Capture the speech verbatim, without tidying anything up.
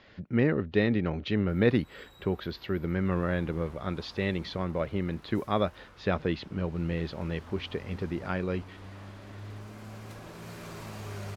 Mayor of Dandenong, Jim Mehmeti, talks us through the Memorandum of Understanding signed by him and two other South East Melbourne mayors on their push to enter the A-League.